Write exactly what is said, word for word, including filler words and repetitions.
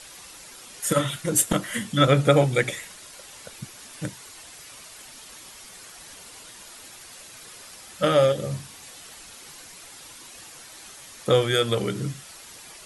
صح صح، انا قلتهم لك. اه. طب يلا قول.